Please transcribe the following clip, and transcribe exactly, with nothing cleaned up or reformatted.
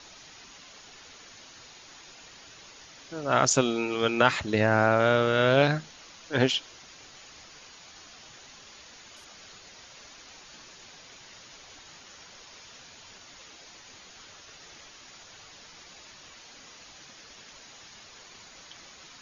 عسل من النحل يا. ماشي.